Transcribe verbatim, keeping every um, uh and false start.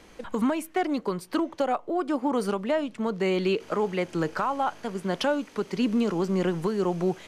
В майстерні конструктора одягу розробляють моделі, роблять лекала та визначають потрібні розміри виробу.